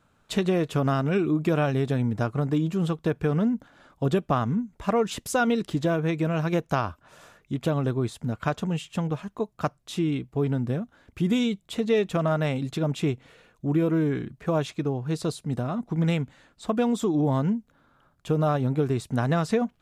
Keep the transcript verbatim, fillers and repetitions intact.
체제 전환을 의결할 예정입니다. 그런데 이준석 대표는 어젯밤 팔월 십삼일 기자회견을 하겠다 입장을 내고 있습니다. 가처분 신청도 할 것 같이 보이는데요. 비대위 체제 전환에 일찌감치 우려를 표하시기도 했었습니다. 국민의힘 서병수 의원 전화 연결돼 있습니다. 안녕하세요.